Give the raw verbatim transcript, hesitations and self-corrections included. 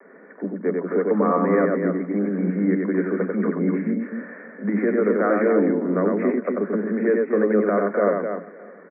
jako jsou jako mámy a děti k ním blíží, jako že jsou takový hodnější, když je to dokážou naučit, a to si myslím, že to není otázka